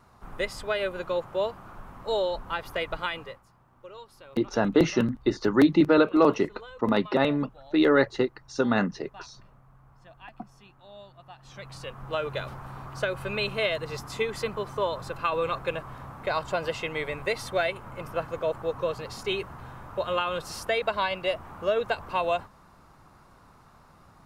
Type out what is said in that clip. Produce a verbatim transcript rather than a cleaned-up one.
this way over the golf ball, or I've stayed behind it. But also, its ambition is to redevelop logic from a game theoretic semantics. So I can see all of that Srixon logo. So for me here, this is two simple thoughts of how we're not going to get our transition moving this way into the back of the golf ball, causing it steep, but allowing us to stay behind it, load that power,